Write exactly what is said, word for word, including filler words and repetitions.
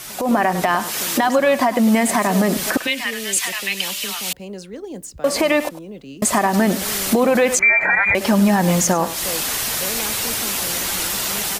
고 말한다. 나무를 다듬는 사람은 금을 다루는 사람을 격려하고 쇠를 굽는 사람은 모루를 찢는 사람을 격려하면서